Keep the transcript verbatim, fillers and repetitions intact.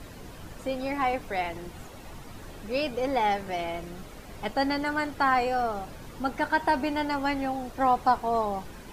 Senior high friends, grade eleven, eto na naman tayo. Magkakatabi na naman yung tropa ko.